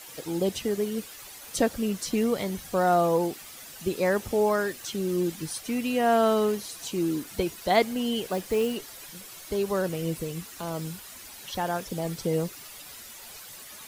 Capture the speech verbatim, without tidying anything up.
It literally took me to and fro the airport, to the studios, to, they fed me, like, they, they were amazing. Um, shout out to them, too.